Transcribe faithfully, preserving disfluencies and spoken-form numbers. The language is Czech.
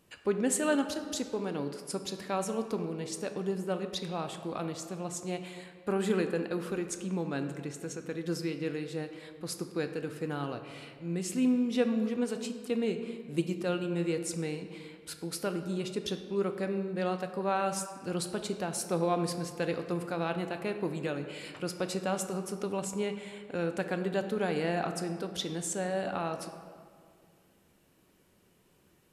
Pojďme si ale napřed připomenout, co předcházelo tomu, než jste odevzdali přihlášku a než jste vlastně prožili ten euforický moment, kdy jste se tedy dozvěděli, že postupujete do finále. Myslím, že můžeme začít těmi viditelnými věcmi. Spousta lidí ještě před půl rokem byla taková rozpačitá z toho, a my jsme si tady o tom v kavárně také povídali, rozpačitá z toho, co to vlastně ta kandidatura je a co jim to přinese a co